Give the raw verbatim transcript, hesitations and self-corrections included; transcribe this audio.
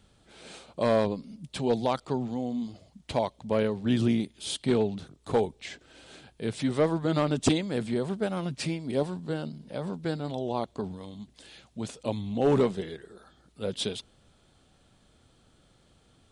uh, to a locker room talk by a really skilled coach. If you've ever been on a team, have you ever been on a team? You ever been ever been in a locker room with a motivator that says,